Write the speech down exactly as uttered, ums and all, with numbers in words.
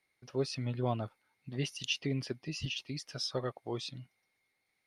восемь миллионов двести четырнадцать тысяч триста сорок восемь.